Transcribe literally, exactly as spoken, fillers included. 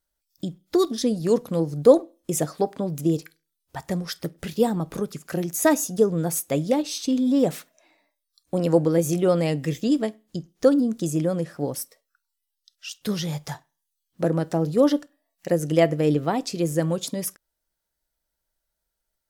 И тут же юркнул в дом и захлопнул дверь, потому что прямо против крыльца сидел настоящий лев. У него была зеленая грива и тоненький зеленый хвост. «Что же это?» – бормотал ежик, разглядывая льва через замочную скважину.